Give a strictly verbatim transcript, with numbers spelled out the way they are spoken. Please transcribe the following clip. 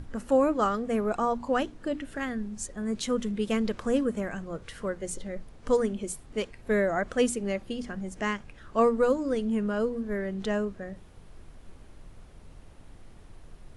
Before long they were all quite good friends, and the children began to play with their unlooked-for visitor, pulling his thick fur, or placing their feet on his back, or rolling him over and over.